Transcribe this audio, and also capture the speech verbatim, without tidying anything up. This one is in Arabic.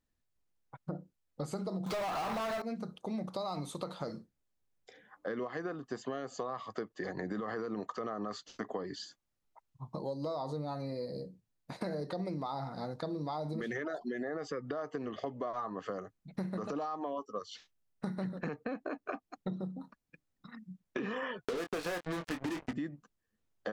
بس انت مقتنع، اهم حاجه ان انت تكون مقتنع ان صوتك حلو. الوحيدة اللي بتسمعي الصراحة خطيبتي، يعني دي الوحيدة اللي مقتنعة إنها صوتي كويس. والله العظيم يعني. كمل معاها، يعني كمل معاها، دي من مش. هنا من هنا صدقت إن الحب أعمى فعلا. ده طلع أعمى وأطرش. طب أنت شايف مين في الجيل الجديد